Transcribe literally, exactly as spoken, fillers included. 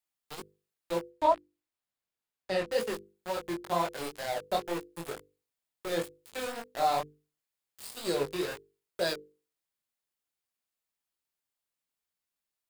And this is what we call a uh, double figure with two uh, seals here. So